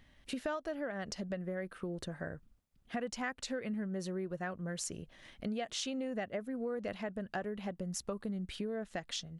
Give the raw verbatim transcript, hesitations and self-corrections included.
She felt that her aunt had been very cruel to her, had attacked her in her misery without mercy, and yet she knew that every word that had been uttered had been spoken in pure affection,